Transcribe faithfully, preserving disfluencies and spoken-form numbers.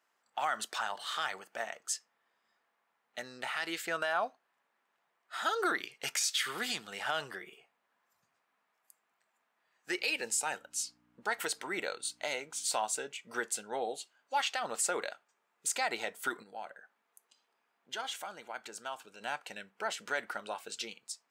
arms piled high with bags. And how do you feel now? Hungry, extremely hungry. They ate in silence. Breakfast burritos, eggs, sausage, grits, and rolls, washed down with soda. Scatty had fruit and water. Josh finally wiped his mouth with a napkin and brushed breadcrumbs off his jeans.